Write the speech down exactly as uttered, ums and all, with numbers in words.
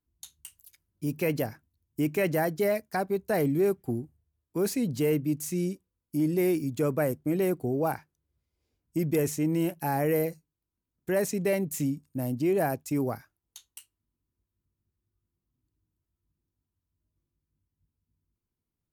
Ìkẹjà. Ìkẹjà jẹ́ kápítà ìlú Èkó, ó sì jẹ́ ibi tí ilé ìjọba ìpínlẹ̀ Èkó wà. Ibẹ̀ sì ni ààrẹ pírẹ́sídẹ́ǹtì Nàìjíríà ti wà.